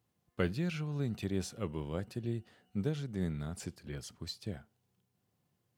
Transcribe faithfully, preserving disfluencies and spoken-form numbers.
поддерживала интерес обывателей даже двенадцать лет спустя.